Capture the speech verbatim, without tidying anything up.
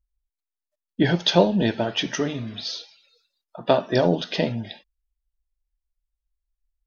You have told me about your dreams, about the old king.